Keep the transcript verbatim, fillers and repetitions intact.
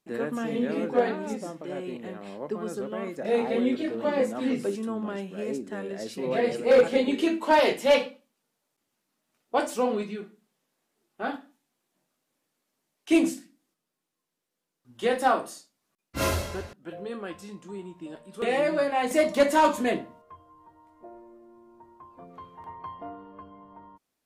There was a lot of hey, can you keep quiet, please? But you know, my hairstylist. Hey, hey, can you keep quiet? Hey, what's wrong with you? Huh? Kings, get out. But, but ma'am, I didn't do anything. It was hey, when I said get out, man.